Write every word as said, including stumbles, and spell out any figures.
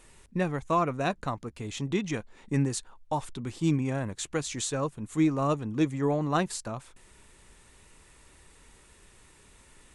Never thought of that complication, did you, in this off to Bohemia and express yourself and free love and live your own life stuff?